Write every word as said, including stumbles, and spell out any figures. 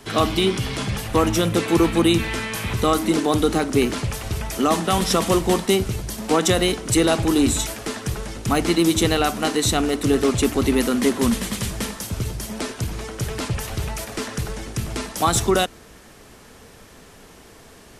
অবধি পর্যন্ত পুরোপুরি দশ দিন বন্ধ থাকবে। লকডাউন সফল করতে প্রচারে জেলা পুলিশ। মাইতি টিভি চ্যানেল আপনাদের সামনে তুলে ধরছে প্রতিবেদন। দেখুন, পাঁশকুড়া